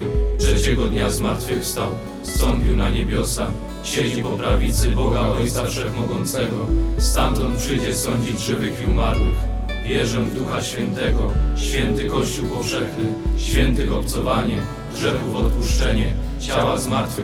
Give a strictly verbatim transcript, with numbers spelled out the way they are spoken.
Trzeciego dnia zmartwychwstał, zstąpił na niebiosa, siedzi po prawicy Boga Ojca Wszechmogącego. Stamtąd przyjdzie sądzić żywych i umarłych. Wierzę w Ducha Świętego, święty Kościół powszechny, świętych obcowanie, grzechów odpuszczenie, ciała zmartwych.